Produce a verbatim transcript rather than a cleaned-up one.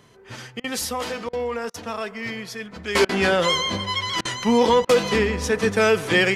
Il sentait bon l'asparagus et le bégonia. Pour emporter, c'était un véritable